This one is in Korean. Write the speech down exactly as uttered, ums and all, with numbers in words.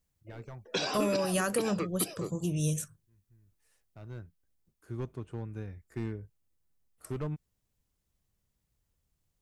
야경. 어, 야경을 보고 싶어, 거기 위에서. 음, 나는 그것도 좋은데 그 그런